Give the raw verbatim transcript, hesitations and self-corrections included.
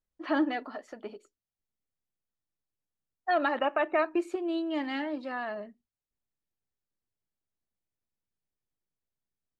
Tá um negócio desse. Ah, mas dá pra ter uma piscininha, né? Já.